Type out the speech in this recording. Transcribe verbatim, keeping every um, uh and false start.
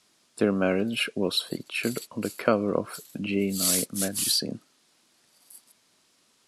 Their marriage was featured on the cover of G N I magazine.